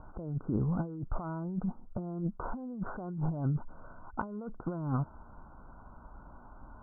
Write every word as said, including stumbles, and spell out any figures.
Thank you, I replied, and turning from him, I looked round.